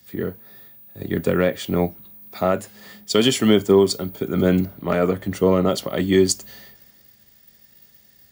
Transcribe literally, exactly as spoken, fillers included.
for your, uh, your directional pad. So I just removed those and put them in my other controller, and that's what I used